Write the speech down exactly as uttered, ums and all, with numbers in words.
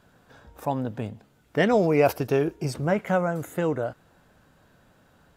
from the bin. Then all we have to do is make our own filter.